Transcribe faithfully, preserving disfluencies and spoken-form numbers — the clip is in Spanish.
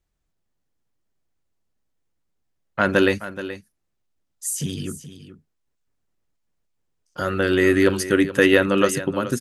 Ándale, ándale. Sí, sí, ándale, digamos que ahorita ya no lo hace como antes,